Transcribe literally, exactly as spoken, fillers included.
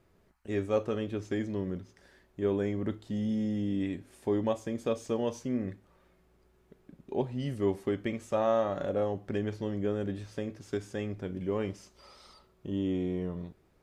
Exatamente os seis números. E eu lembro que foi uma sensação assim horrível. Foi pensar, era o prêmio, se não me engano, era de cento e sessenta milhões. E